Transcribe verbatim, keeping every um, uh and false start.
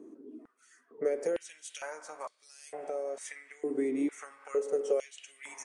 Methods and styles of applying the sindoor vary from personal choice to region.